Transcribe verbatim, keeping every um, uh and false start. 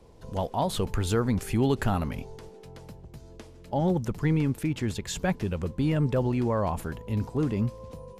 while also preserving fuel economy. All of the premium features expected of a B M W are offered, including